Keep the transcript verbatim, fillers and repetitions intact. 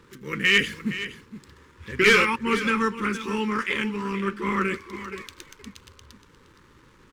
Funny. Because I almost never press home or anvil on recording.